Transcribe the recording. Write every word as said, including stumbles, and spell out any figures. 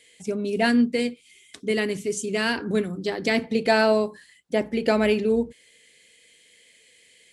migrante, de la necesidad, bueno, ya, ya ha explicado, ya ha explicado Mariluz,